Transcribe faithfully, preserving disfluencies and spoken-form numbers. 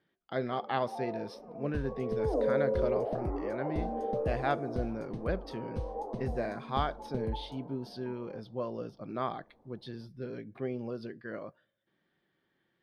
And I'll, I'll say this: one of the things that's kind of cut off from anime that happens in the webtoon is that Hatsune Shibusu as well as Anak, which is the green lizard girl,